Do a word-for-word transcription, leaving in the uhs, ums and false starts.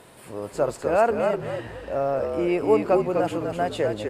в царской армии, и он как бы наш начальник.